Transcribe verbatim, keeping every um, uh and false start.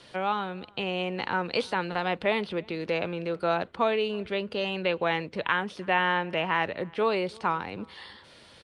haram in um, Islam that my parents would do. They, I mean, they would go out partying, drinking. They went to Amsterdam. They had a joyous time.